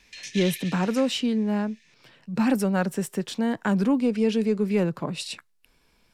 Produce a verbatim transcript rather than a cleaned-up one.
jest bardzo silne, bardzo narcystyczne, a drugie wierzy w jego wielkość.